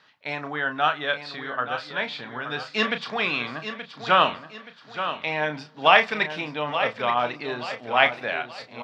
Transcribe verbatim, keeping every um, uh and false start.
and we are not yet and to our destination. We're in this in-between zone. zone. And life in the kingdom of God is like that.